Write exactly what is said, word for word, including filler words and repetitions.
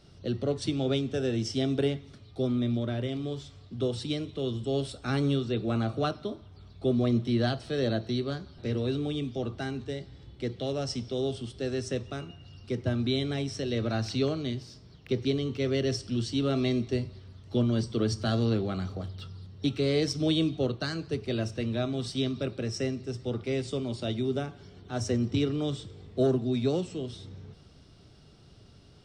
El próximo veinte de diciembre conmemoraremos doscientos dos años de Guanajuato como entidad federativa, pero es muy importante que todas y todos ustedes sepan que también hay celebraciones que tienen que ver exclusivamente con nuestro estado de Guanajuato y que es muy importante que las tengamos siempre presentes porque eso nos ayuda a sentirnos orgullosos